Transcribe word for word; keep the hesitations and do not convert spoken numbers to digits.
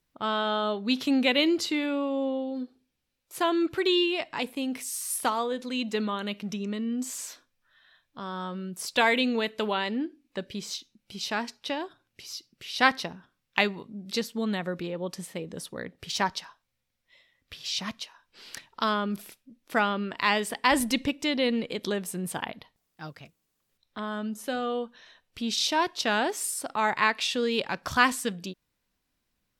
Uh, we can get into some pretty, I think, solidly demonic demons. Um, starting with the one, the Pish- Pishacha. Pish- Pishacha. I w- just will never be able to say this word. Pishacha. Pishacha. Um, f- from as as depicted in It Lives Inside. Okay. Um, so Pishachas are actually a class of demons.